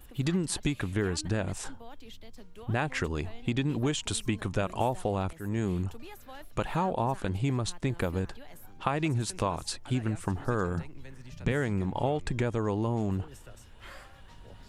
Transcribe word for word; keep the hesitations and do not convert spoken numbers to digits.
He didn't speak of Vera's death. Naturally, he didn't wish to speak of that awful afternoon, but how often he must think of it, hiding his thoughts even from her, bearing them all together alone.